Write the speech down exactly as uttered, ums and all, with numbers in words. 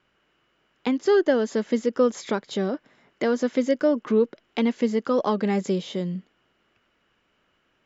And so there was a physical structure, there was a physical group and a physical organisation.